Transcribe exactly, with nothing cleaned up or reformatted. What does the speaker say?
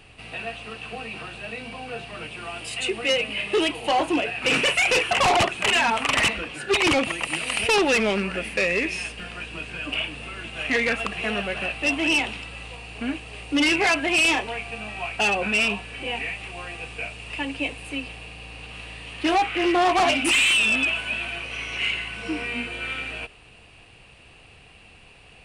An extra twenty percent in bonus furniture on it's too big. It like falls on my face. Oh, snap. Speaking of falling on the face. Here you got some hammer back up. Move the hand. Hmm? Maneuver of the hand. Oh, me. Yeah. Kinda can't see. Jump in my way.